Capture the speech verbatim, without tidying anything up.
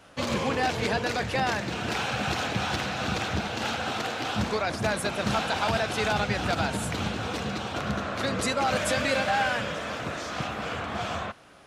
هنا في هذا المكان كرة اجتازت الخط، حاولت سيرارة بالتماس في انتظار التمرير الآن.